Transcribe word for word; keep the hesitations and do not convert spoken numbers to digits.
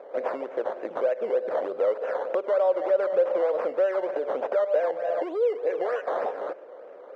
That's exactly what the field does. Put that all together, messed around with some variables, did some stuff, and woo-hoo, it works.